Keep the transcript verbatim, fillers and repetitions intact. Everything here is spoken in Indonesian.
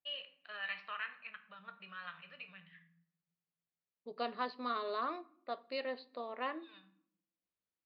Ini eh, restoran enak banget di Malang. Itu di mana? Bukan khas Malang, tapi restoran Hmm.